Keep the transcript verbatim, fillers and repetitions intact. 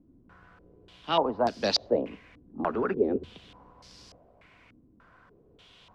How is that best thing? I'll do it again.